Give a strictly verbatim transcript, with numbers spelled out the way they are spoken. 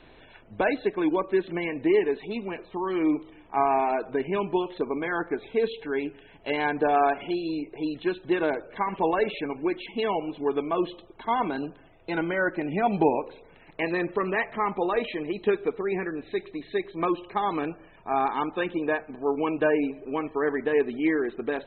Basically, what this man did is he went through uh, the hymn books of America's history, and uh, he he just did a compilation of which hymns were the most common in American hymn books. And then from that compilation, he took the three hundred sixty-six most common. Uh, I'm thinking that for one day, one for every day of the year is the best